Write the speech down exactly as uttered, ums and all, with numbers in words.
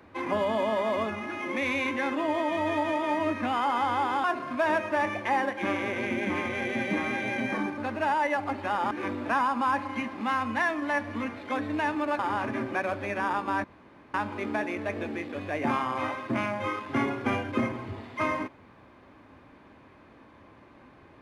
Légy rózsát veszek el én. Kadrája a sár, rámás cizmám nem lesz lucskos, nem rakár, mert azért rámás ám ti felétek többé sose jár.